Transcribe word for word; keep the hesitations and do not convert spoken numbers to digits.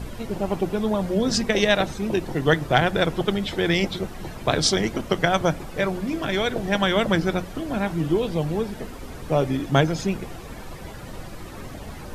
Eu tava tocando uma música e era assim, daí tu pegou a guitarra, era totalmente diferente. Eu sonhei que eu tocava, era um Mi maior e um Ré maior, mas era tão maravilhoso a música, sabe? Mas assim,